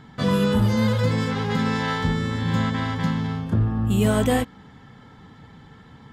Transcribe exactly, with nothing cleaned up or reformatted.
여덟